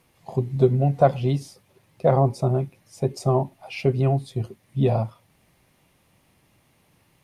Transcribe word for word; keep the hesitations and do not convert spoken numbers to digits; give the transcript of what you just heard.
Route de Montargis, quarante-cinq, sept cents à Chevillon-sur-Huyard